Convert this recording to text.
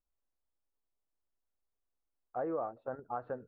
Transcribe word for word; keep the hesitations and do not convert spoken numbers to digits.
ايوه، عشان عشان